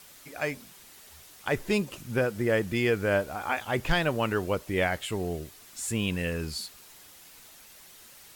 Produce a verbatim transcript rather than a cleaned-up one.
I I think that the idea that I, I kind of wonder what the actual scene is